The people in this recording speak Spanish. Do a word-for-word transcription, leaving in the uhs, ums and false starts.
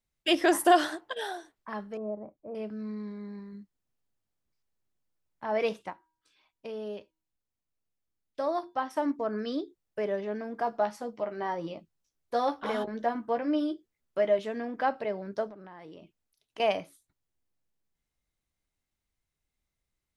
Sí, justo. A ver, em, a ver esta. Eh, Todos pasan por mí, pero yo nunca paso por nadie. Todos Ah, preguntan por mí, pero yo nunca pregunto por nadie. ¿Qué es?